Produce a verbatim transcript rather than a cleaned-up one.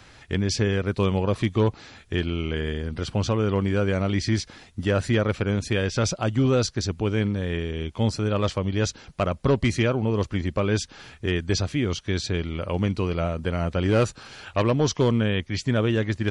en ese reto demográfico, el eh, responsable de la unidad de análisis ya hacía referencia a esas ayudas que se pueden eh, conceder a las familias para propiciar uno de los principales eh, desafíos, que es el aumento de la, de la natalidad. Hablamos con eh, Cristina Bella, que es directora